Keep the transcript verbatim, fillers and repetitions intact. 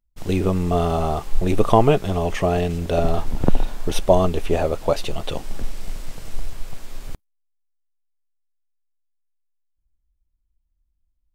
leave them, uh, leave a comment, and I'll try and uh, respond if you have a question or two.